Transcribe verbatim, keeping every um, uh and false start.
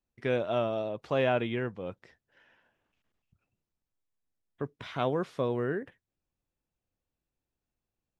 a uh, play out of your book. For power forward,